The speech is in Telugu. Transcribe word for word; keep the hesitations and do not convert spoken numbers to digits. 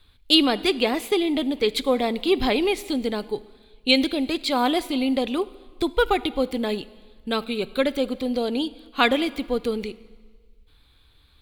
ఈ మధ్య గ్యాస్ సిలిండర్ను తెచ్చుకోవడానికి భయమేస్తుంది నాకు. ఎందుకంటే చాలా సిలిండర్లు తుప్పు పట్టిపోతున్నాయి. నాకు ఎక్కడ తెగుతుందో అని హడలెత్తిపోతోంది.